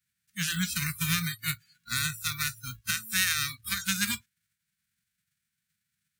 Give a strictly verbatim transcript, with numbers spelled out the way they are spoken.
que j'ai vu sur le forum et que euh, ça va se tasser euh, proche de zéro.